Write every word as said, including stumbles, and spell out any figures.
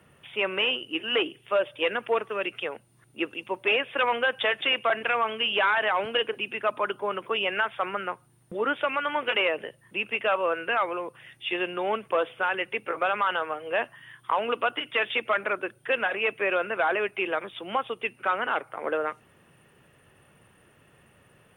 அவசியமே இல்லை. ஃபர்ஸ்ட் என்ன பொறுத்த வரைக்கும் இப்போ பேசுறவங்க சர்ச்சை பண்றவங்க யாரு, அவங்களுக்கு தீபிகா படுகோனுக்கும் என்ன சம்பந்தம்? ஒரு சம்பந்தமும் கிடையாது. தீபிகாவை வந்து அவ்வளவு ஷீஸ் a known personality, பிரபலமானவங்க. அவங்கள பத்தி சர்ச்சை பண்றதுக்கு நிறைய பேர் வந்து வேலை வெட்டி இல்லாம சும்மா சுத்திட்டு இருக்காங்கன்னு அர்த்தம். அவ்வளவுதான்.